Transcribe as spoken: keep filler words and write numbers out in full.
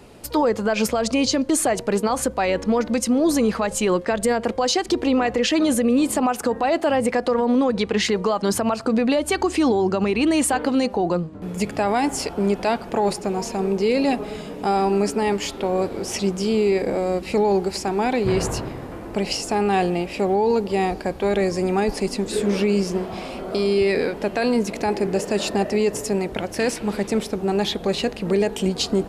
«Сто – это даже сложнее, чем писать», признался поэт. Может быть, музы не хватило. Координатор площадки принимает решение заменить самарского поэта, ради которого многие пришли в главную самарскую библиотеку, филологом Ириной Исаковной Коган. Диктовать не так просто на самом деле. Мы знаем, что среди филологов Самары есть профессиональные филологи, которые занимаются этим всю жизнь. И тотальный диктант – это достаточно ответственный процесс. Мы хотим, чтобы на нашей площадке были отличники.